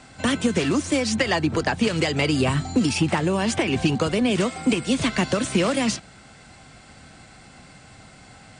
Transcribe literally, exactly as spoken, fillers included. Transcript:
Patio de luces de la Diputación de Almería. Visítalo hasta el cinco de enero de diez a catorce horas.